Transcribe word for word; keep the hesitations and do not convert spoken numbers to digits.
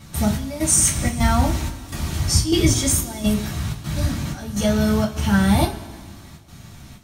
fluffiness right now. She is just like a yellow cat.